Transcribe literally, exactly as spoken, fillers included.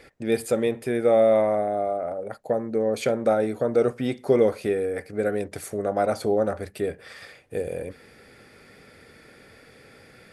Diversamente da, da quando ci andai, quando ero piccolo, che, che veramente fu una maratona perché eh,